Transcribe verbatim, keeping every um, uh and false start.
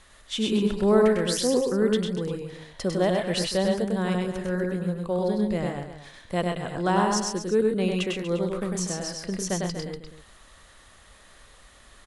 She implored her so urgently to let her spend the night with her in the golden bed that at last the good-natured little princess consented.